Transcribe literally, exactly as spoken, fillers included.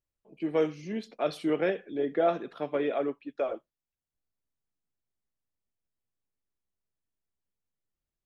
Tu vas juste assurer les gardes et travailler à l'hôpital.